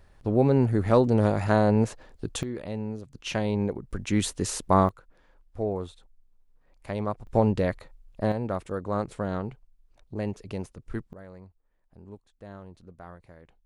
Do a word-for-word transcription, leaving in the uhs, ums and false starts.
The woman who held in her hands the two ends of the chain that would produce this spark paused, came up upon deck, and, after a glance round, leant against the poop railing and looked down into the barricade.